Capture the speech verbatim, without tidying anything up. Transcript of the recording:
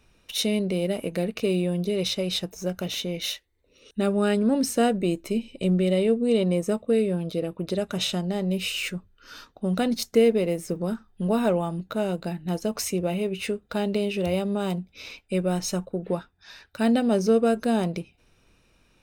kucendeera egaruke yeyongyere eshaaha ishatu z'akasheeshe. Nabwanyuma omu sabiiti embeera y'obwire neeza kweyongyera kugira akashana n'eshushu konka nikiteeberezebwa ngu aha rwamukaaga nihaaza kusiibaho ebicu kandi enjura y'amaani ebaasa kugwa kandi amazooba agandi